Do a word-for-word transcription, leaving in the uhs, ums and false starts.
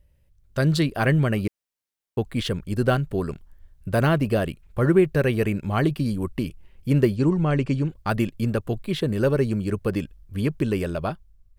தஞ்சை அரண்மனையின் பொக்கிஷம் இதுதான் போலும் தனாதிகாரி பழுவேட்டரையரின் மாளிகையை ஒட்டி இந்த இருள் மாளிகையும் அதில் இந்தப் பொக்கிஷ நிலவறையும் இருப்பதில் வியப்பில்லையல்லவா.